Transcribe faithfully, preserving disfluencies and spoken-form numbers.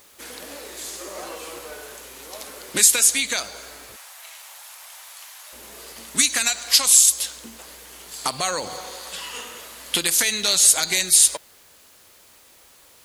Mister Speaker, we cannot trust a barrow to defend us against